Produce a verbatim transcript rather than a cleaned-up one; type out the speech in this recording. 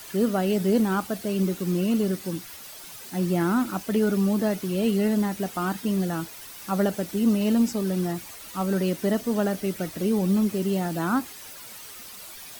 வயது நாற்பத்தைந்துக்கு மேல் இருக்கும். ஐயா, அப்படி ஒரு மூதாட்டியை ஈழ நாட்டில் பார்த்தீங்களா? அவளை பற்றி மேலும் சொல்லுங்க. அவளுடைய பிறப்பு வளர்ப்பை பற்றி ஒன்றும் தெரியாதா?